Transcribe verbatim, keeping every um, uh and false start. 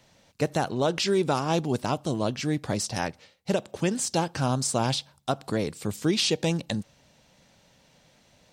Get that luxury vibe without the luxury price tag. Hit up quince.com slash upgrade for free shipping and